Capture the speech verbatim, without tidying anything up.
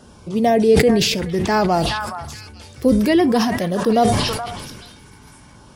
විනාඩියක නිශ්ශබ්දතාවක්. පුද්ගල ඝාතන තුනක්.